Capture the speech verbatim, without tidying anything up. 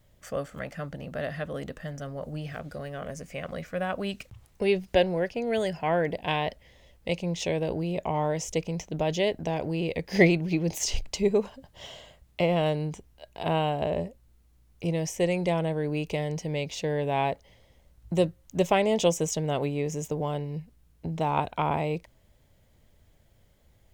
flow for my company, but it heavily depends on what we have going on as a family for that week. We've been working really hard at making sure that we are sticking to the budget that we agreed we would stick to. And, uh, you know, sitting down every weekend to make sure that the the financial system that we use is the one that I